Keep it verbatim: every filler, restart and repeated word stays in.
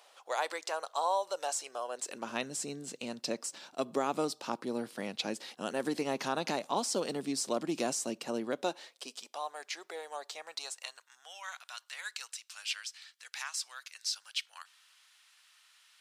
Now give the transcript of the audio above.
where I break down all the messy moments and behind-the-scenes antics of Bravo's popular franchise. And on Everything Iconic, I also interview celebrity guests like Kelly Ripa, Keke Palmer, Drew Barrymore, Cameron Diaz, and more about their guilty pleasures, their past work, and so much more.